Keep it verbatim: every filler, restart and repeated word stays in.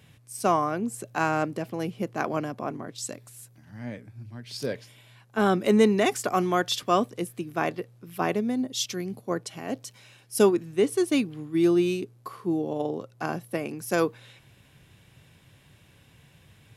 songs. Um, definitely hit that one up on March sixth. All right, March sixth. Um, and then next on March twelfth is the Vit- Vitamin String Quartet. So this is a really cool uh, thing. So